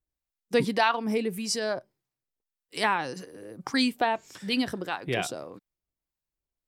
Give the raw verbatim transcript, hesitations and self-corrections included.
dat je daarom hele vieze ja, prefab dingen gebruikt ja. of zo.